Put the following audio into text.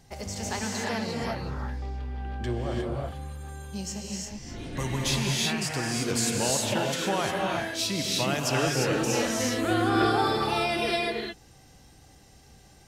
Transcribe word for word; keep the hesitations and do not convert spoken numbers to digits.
It's just I don't do that anymore. Do what? Do what? Music. But when she has to lead a small church choir, she finds her voice.